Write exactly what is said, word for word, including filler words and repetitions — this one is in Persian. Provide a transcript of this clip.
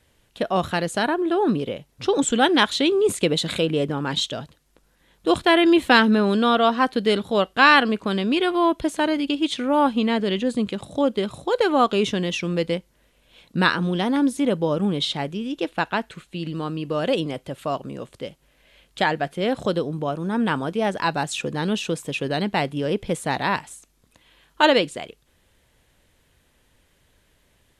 که آخر سرم لو میره، چون اصولا نقشه این نیست که بشه خیلی ادامش داد. دختره میفهمه و ناراحت و دلخور قهر میکنه میره و پسر دیگه هیچ راهی نداره جز اینکه خود خود واقعیشو نشون بده. معمولاً هم زیر بارون شدیدی که فقط تو فیلم‌ها میباره این اتفاق میفته، که البته خود اون بارون هم نمادی از عوض شدن و شسته شدن بدیهای پسره است. حالا بگذاریم.